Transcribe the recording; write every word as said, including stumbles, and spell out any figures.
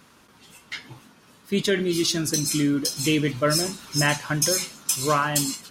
Featured musicians include David Berman, Matt Hunter, Ryan